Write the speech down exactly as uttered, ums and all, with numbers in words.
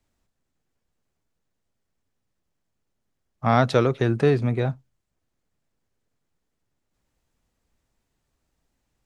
हाँ चलो खेलते हैं, इसमें क्या।